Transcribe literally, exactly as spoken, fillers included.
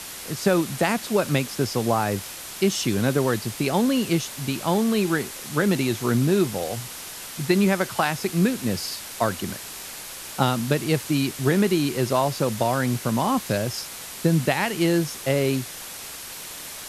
So that's what makes this a live issue. In other words, if the only ish, the only re remedy is removal, then you have a classic mootness argument. Um, but if the remedy is also barring from office, then that is a